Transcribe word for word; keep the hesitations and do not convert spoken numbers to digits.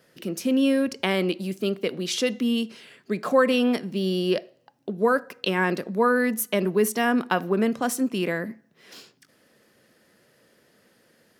continued and you think that we should be recording the work and words and wisdom of Women Plus in Theater,